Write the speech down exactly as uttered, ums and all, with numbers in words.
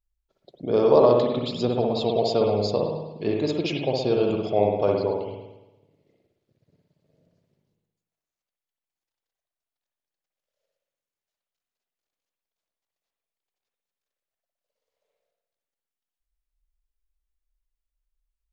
Ben voilà, quelques petites informations concernant ça. Et qu'est-ce que tu me conseillerais de prendre, par exemple?